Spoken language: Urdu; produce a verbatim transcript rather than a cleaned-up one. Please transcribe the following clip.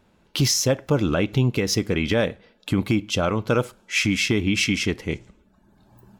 کہ سیٹ پر لائٹنگ کیسے کری جائے کیونکہ چاروں طرف شیشے ہی شیشے تھے۔